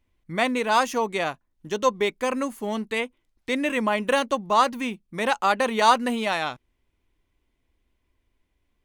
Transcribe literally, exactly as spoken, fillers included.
ਮੈਂ ਨਿਰਾਸ਼ ਹੋ ਗਿਆ ਜਦੋਂ ਬੇਕਰ ਨੂੰ ਫ਼ੋਨ 'ਤੇ ਤਿੰਨ ਰੀਮਾਈਂਡਰਾਂ ਤੋਂ ਬਾਅਦ ਵੀ ਮੇਰਾ ਆਰਡਰ ਯਾਦ ਨਹੀਂ ਆਇਆ।